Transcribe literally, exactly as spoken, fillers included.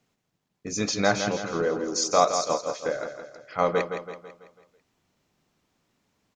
His international career was a start-stop affair, however.